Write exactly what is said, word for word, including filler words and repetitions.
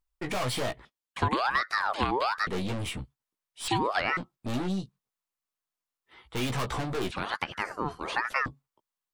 赵县的英雄，姓名义。这一套通背